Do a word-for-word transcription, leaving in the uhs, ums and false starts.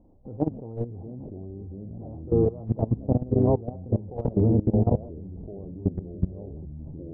Eventually, eventually, after um, understanding all that, and before I do anything else.